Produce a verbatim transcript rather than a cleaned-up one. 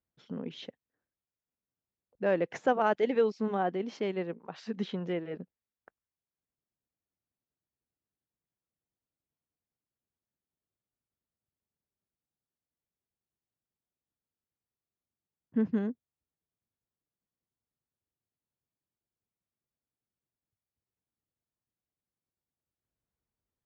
o işe. Böyle kısa vadeli ve uzun vadeli şeylerim var, düşüncelerim. Hı hı.